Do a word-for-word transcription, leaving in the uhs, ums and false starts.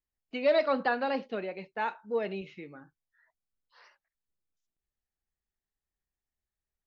Sígueme contando la historia, que está buenísima.